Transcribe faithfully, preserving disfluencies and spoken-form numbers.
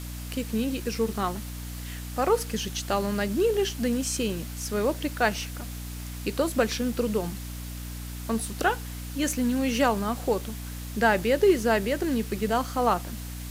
книги и журналы. По-русски же читал он одни лишь донесения своего приказчика, и то с большим трудом. Он с утра, если не уезжал на охоту, до обеда и за обедом не покидал халата,